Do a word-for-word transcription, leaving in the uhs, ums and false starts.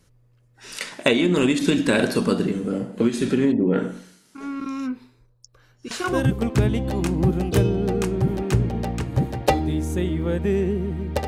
Eh, io non ho visto il terzo Padrino, però. Ho visto i primi due. Mm, diciamo. அதற்குள் களி கூறுங்கள் துதி செய்வது